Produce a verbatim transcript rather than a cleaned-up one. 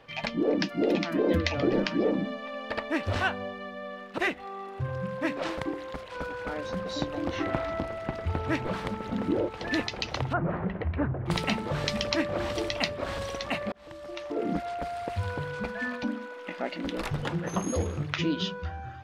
Alright, there we go. Fires the suspension. If I can get it. Oh, jeez.